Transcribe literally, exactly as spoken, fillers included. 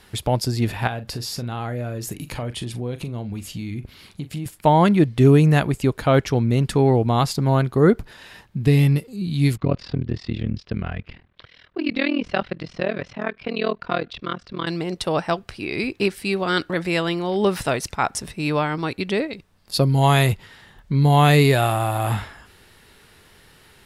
responses you've had to scenarios that your coach is working on with you. If you find you're doing that with your coach or mentor or mastermind group, then you've got some decisions to make. Well, you're doing yourself a disservice. How can your coach, mastermind, mentor help you if you aren't revealing all of those parts of who you are and what you do? So my my uh,